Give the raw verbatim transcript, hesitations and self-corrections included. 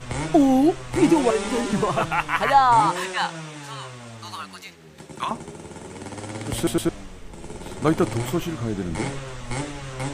오, 이거 완전 좋아. 가자. 야, 너, 너도 갈 거지? 어? 나 이따 독서실 가야 되는데.